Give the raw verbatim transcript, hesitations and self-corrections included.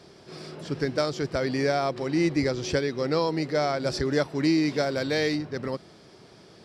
Sustentaban su estabilidad política, social y económica, la seguridad jurídica, la ley de promoción.